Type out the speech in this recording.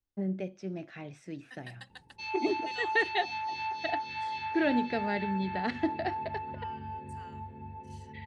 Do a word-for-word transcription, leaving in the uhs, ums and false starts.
는 때쯤에 갈 수 있어요. 내가 그러니까 말입니다. 아 참.